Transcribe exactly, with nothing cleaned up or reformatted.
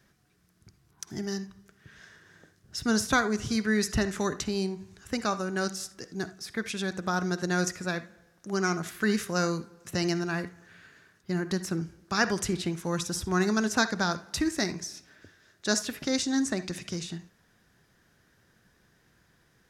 Amen. So I'm going to start with Hebrews ten fourteen. I think all the notes, no, scriptures are at the bottom of the notes because I went on a free flow thing and then I, you know, did some Bible teaching for us this morning. I'm going to talk about two things, justification and sanctification.